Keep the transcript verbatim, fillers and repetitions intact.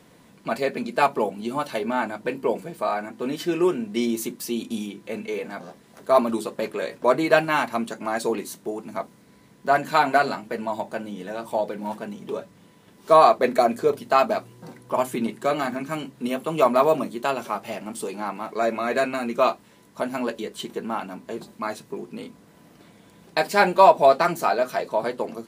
มาเทสเป็นกีตาร์โปร่งยี่ห้อไทมานะเป็นโปร่งไฟฟ้านะตัวนี้ชื่อรุ่น ดี สิบ ซี อี เอ็น เอ นะครับก็มาดูสเปคเลยบอดี้ด้านหน้าทำจากไม้โซลิดสปูตนะครับด้านข้างด้านหลังเป็นมะฮอกกานีแล้วก็คอเป็นมะฮอกกานีด้วยก็เป็นการเคลือบกีตาร์แบบกรอสฟินิชก็งานค่อนข้างเนียบต้องยอมรับว่าเหมือนกีตาร์ราคาแพงนะสวยงามมากลายไม้ด้านหน้านี่ก็ค่อนข้างละเอียดชิดกันมากนะไอ้ไม้สปูตนี่แอคชั่นก็พอตั้งสายแล้วไขคอให้ตรงก็